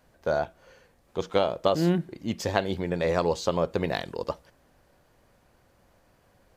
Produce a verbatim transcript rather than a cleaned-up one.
Tää. Koska taas mm. itsehän ihminen ei halua sanoa, että minä en luota.